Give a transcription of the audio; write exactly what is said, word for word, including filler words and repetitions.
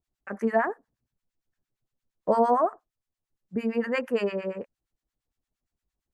Rápida. O vivir de que